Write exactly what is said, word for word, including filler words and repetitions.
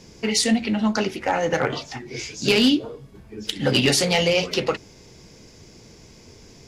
agresiones que no son calificadas de terroristas. Y ahí lo que yo señalé es que por